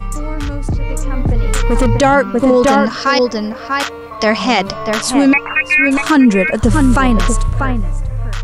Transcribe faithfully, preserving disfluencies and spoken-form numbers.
foremost of the company, with a dark, with golden, a dark high, golden high, their head, their swimming, swimming hundred of the finest, finest.